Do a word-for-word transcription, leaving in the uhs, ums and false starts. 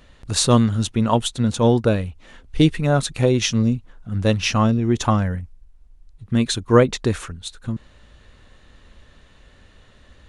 The sun has been obstinate all day, peeping out occasionally and then shyly retiring. It makes a great difference to come.